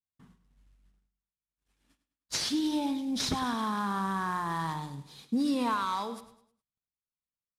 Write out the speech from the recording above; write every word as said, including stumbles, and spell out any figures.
千山鸟